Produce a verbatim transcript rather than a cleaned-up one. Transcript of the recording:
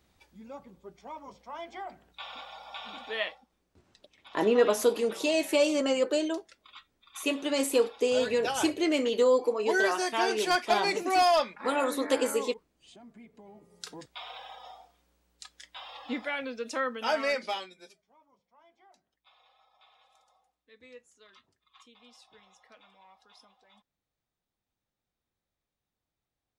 You looking for trouble, stranger? A mí me pasó que un jefe ahí de medio pelo siempre me decía usted, yo, siempre me miró como yo trabajaba. Y bueno, resulta que ese jefe... You found a determined. I am found this. Maybe it's their T V screens cutting them off or something.